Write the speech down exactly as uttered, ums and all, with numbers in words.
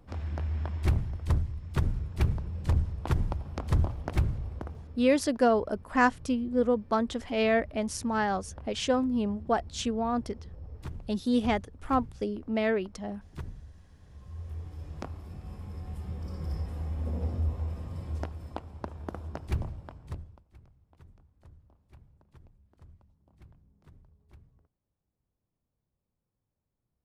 Years ago, a crafty little bunch of hair and smiles had shown him what she wanted, and he had promptly married her.